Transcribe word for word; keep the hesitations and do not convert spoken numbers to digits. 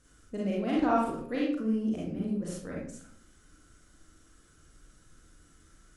Then they went off with great glee and many whisperings.